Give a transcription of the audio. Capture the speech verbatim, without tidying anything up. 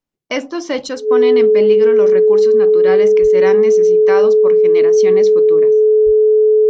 Estos hechos ponen en peligro los recursos naturales que serán necesitados por generaciones futuras.